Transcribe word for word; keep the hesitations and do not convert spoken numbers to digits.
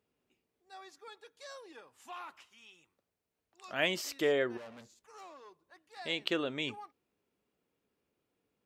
Now he's going to kill you. Fuck him. Look, I ain't scared, Roman. He ain't killing me.